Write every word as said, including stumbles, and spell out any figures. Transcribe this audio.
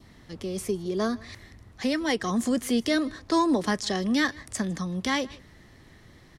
嘅事宜啦，係因為港府至今都無法掌握陳同佳